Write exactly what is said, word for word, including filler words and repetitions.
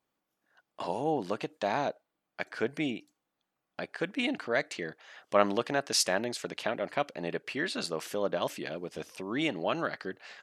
Oh, look at that. I could be I could be incorrect here, but I'm looking at the standings for the Countdown Cup, and it appears as though Philadelphia, with a three and one record,